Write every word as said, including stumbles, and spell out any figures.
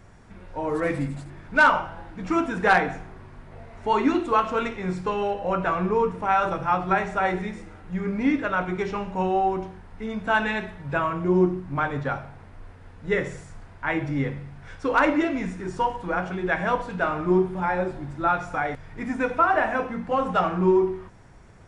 already. Now, the truth is, guys, for you to actually install or download files that have large sizes, you need an application called Internet Download Manager. Yes, I D M. So I D M is a software actually that helps you download files with large size. It is a file that helps you pause download